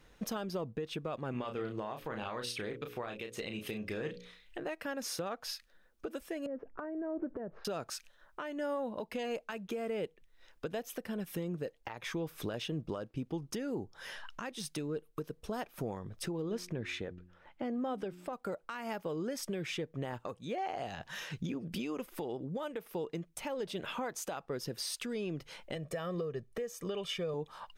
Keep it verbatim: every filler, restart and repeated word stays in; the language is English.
Sometimes I'll bitch about my mother-in-law for an hour straight before I get to anything good, and that kind of sucks. But the thing is, I know that that sucks. I know, okay, I get it. But that's the kind of thing that actual flesh and blood people do. I just do it with a platform to a listenership. And motherfucker, I have a listenership now. Yeah! You beautiful, wonderful, intelligent Heartstoppers have streamed and downloaded this little show